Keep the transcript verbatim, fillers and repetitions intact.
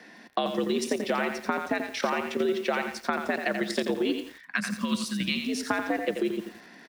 of releasing Giants content, trying to release Giants content every single week, as opposed to the Yankees content. If we